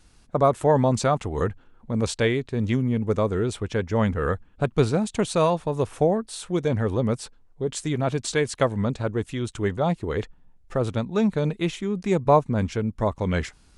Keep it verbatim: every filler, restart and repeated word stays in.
About four months afterward, when the state, in union with others which had joined her, had possessed herself of the forts within her limits, which the United States government had refused to evacuate, President Lincoln issued the above-mentioned proclamation.